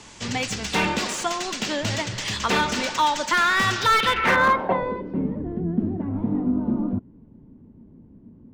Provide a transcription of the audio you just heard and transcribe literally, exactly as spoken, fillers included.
makes me feel so good. Loves me all the time like a good